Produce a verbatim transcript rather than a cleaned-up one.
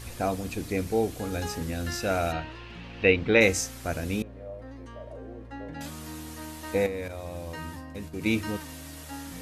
he estado mucho tiempo con la enseñanza de inglés para niños y para adultos, eh, um, el turismo.